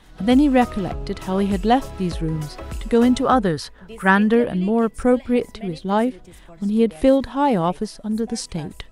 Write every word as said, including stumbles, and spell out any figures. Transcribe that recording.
Then he recollected how he had left these rooms to go into others, grander and more appropriate to his life, when he had filled high office under the state.